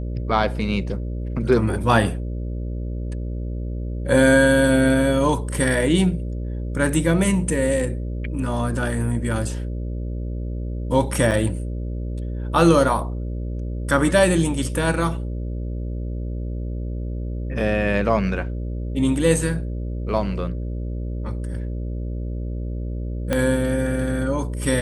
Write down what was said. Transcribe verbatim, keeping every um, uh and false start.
Vai, finito. Due Tocca a me, punti. vai. Eh, ok. Praticamente... No, dai, non mi piace. Ok. Allora, capitale dell'Inghilterra? Eh, Londra. In inglese? London. Ok. Eh, ok.